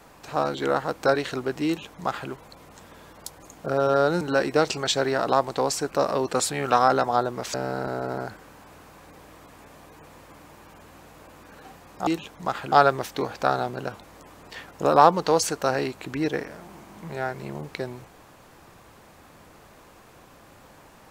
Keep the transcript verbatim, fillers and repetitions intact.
جراحة التاريخ البديل ما حلو. آه ننزل لإدارة المشاريع ألعاب متوسطة أو تصميم العالم عالم مفتوح. آه ما حلو. عالم مفتوح تعال نعملها. الألعاب متوسطة هي كبيرة يعني ممكن